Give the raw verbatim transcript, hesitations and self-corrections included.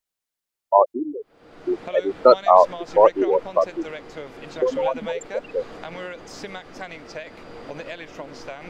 Hello, my name is Martin Ricker, I'm Content Director of International Leather Maker, and we're at CIMAC Tanning Tech on the Elytron stand.